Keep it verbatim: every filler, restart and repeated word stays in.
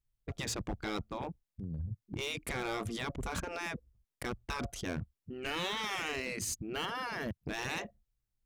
από κάτω ναι. ή καράβια που θα είχαν κατάρτια. Nice, nice. Ναι.